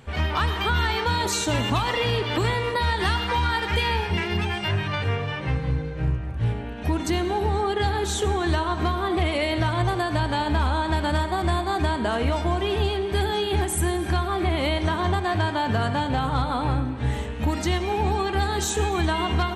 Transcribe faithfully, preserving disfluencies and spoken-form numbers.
Soy hori până la moarte. Curge murășul la vale, la la la la la la la la la la la la la. Eu orind ies în cale, la la la la la la la la. Curge murășul la vale.